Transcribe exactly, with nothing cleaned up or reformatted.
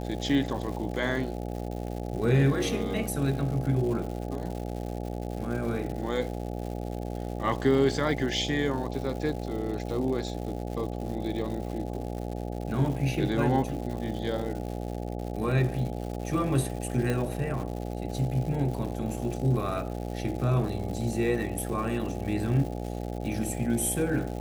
C'est chill, t'es entre copains. Ouais, ouais, chez le mec, ça va être un peu plus drôle. Ouais, ouais. Ouais. Alors que c'est vrai que chier en tête à tête, euh, je t'avoue, ouais, c'est pas trop mon délire non plus, quoi. Non, puis chier. Il y a des moments plus convivial. Ouais, et puis, tu vois, moi, ce, ce que j'adore faire, c'est typiquement quand on se retrouve à, je sais pas, on est une dizaine à une soirée dans une maison, et je suis le seul